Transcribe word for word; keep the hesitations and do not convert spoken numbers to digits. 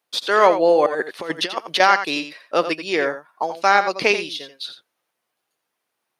Award for Jump Jockey of the Year on five occasions.